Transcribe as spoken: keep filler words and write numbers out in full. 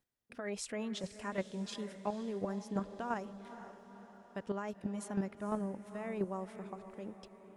Very strange that Cadogan-Chief only once not die, but like Missa MacDonald very well for hot drink.